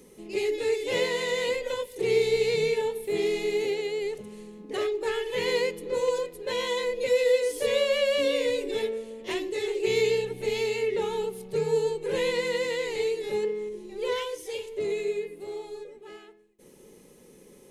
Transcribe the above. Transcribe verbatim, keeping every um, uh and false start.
In de henhoofd triomfeert, dankbaarheid moet men nu zingen en de Heer veel lof toebrengen. Ja, zegt u voorwaar.